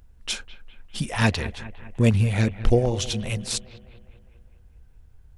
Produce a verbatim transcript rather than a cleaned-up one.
he added when he had paused an instant.